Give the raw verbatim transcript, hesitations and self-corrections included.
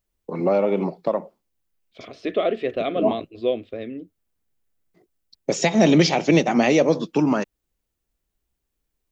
والله راجل محترم. فحسيته عارف يتعامل مع النظام، فاهمني. بس احنا اللي مش عارفين نتعامل، هي برضه طول ما